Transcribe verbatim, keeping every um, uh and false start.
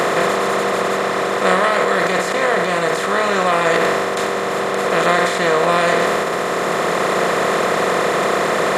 But right where it gets here again, it's really light. There's actually a light